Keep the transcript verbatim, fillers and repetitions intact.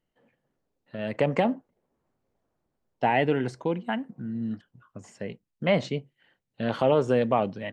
آه كام كام؟ تعادل السكور يعني؟ امم حظ سيء. ماشي. آه خلاص زي بعض يعني.